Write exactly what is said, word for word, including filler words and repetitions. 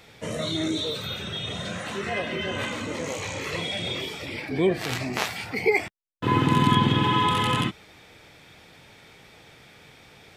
दूर से हैं।